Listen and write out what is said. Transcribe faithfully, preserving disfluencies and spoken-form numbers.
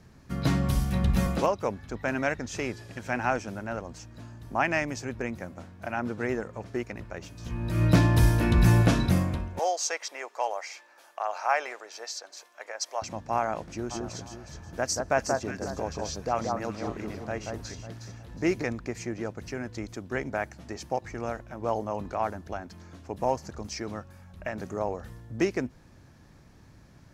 Welcome to Pan American Seed in Venhuizen, the Netherlands. My name is Ruud Brinkemper and I'm the breeder of Beacon Impatiens. All six new colors are highly resistant against Plasmopara obtusus. That's the pathogen that causes downy mildew in impatiens. Beacon gives you the opportunity to bring back this popular and well-known garden plant for both the consumer and the grower. Beacon